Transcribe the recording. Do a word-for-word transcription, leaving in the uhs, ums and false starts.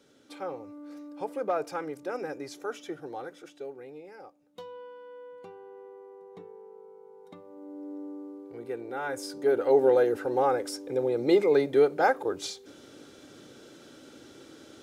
tone. Hopefully by the time you've done that, these first two harmonics are still ringing out. And we get a nice, good overlay of harmonics, and then we immediately do it backwards.